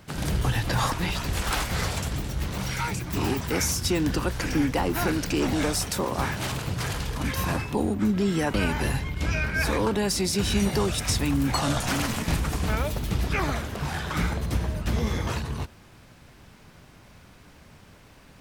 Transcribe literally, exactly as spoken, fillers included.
Oder doch nicht? Die Bestien drückten geifend gegen das Tor und verbogen die Jagdwege, so dass sie sich hindurchzwingen konnten.